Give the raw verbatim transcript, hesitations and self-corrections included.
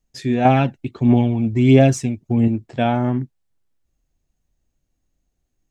ciudad y como un día se encuentra